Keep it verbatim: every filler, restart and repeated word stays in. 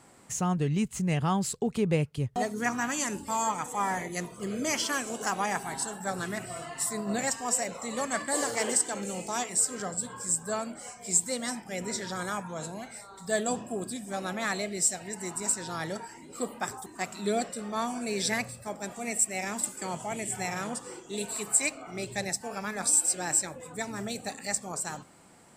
de l'itinérance au Québec. Le gouvernement, il y a une part à faire, il y a un méchant gros travail à faire avec ça, le gouvernement. C'est une responsabilité. Là, on a plein d'organismes communautaires ici aujourd'hui qui se donnent, qui se démènent pour aider ces gens-là en besoin. Puis de l'autre côté, le gouvernement enlève les services dédiés à ces gens-là, coupe partout. Fait que là, tout le monde, les gens qui ne comprennent pas l'itinérance ou qui ont peur de l'itinérance, les critiquent, mais ils ne connaissent pas vraiment leur situation. Puis le gouvernement est responsable.